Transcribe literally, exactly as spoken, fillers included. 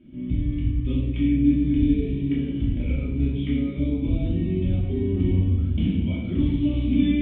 Тоски разочарования урок. Вокруг сплошные